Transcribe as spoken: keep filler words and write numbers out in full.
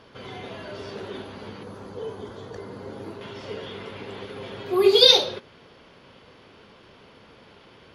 പുലി.